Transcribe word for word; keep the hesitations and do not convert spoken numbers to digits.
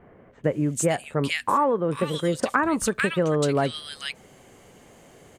that you get from all of those different greens. So I don't particularly like